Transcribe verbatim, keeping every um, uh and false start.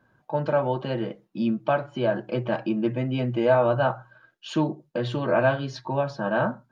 kontra-botere inpartzial eta independentea bada, zu hezur haragizkoa zara?